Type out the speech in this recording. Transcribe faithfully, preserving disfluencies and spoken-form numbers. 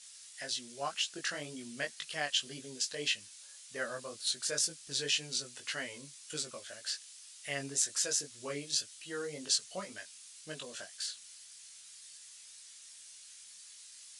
As you watch the train you meant to catch leaving the station, there are both successive positions of the train, physical effects, and the successive waves of fury and disappointment, mental effects.